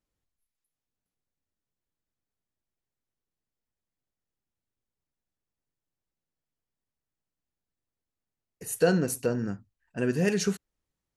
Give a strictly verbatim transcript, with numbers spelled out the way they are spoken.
استنى استنى، انا بيتهيألي شفت